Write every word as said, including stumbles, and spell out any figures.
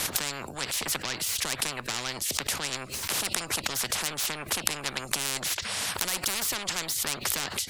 thing, which is about striking a balance between keeping people's attention, keeping them engaged. And I do sometimes think that